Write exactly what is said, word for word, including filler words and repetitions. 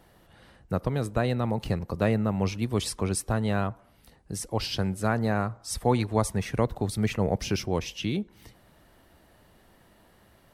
Natomiast daje nam okienko, daje nam możliwość skorzystania z oszczędzania swoich własnych środków z myślą o przyszłości.